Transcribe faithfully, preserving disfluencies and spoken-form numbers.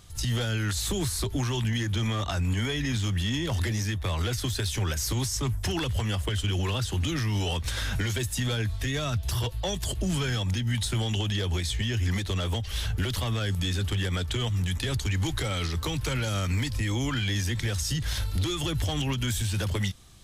Festival Sauce aujourd'hui et demain à Nueil-les-Aubiers, organisé par l'association La Sauce. Pour la première fois, elle se déroulera sur deux jours. Le festival Théâtre Entre Ouvert débute ce vendredi à Bressuire. Il met en avant le travail des ateliers amateurs du théâtre du Bocage. Quant à la météo, les éclaircies devraient prendre le dessus cet après-midi.